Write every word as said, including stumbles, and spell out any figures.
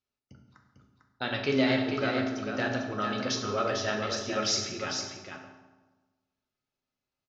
En aquella època l'activitat econòmica es trobava ja més diversificada.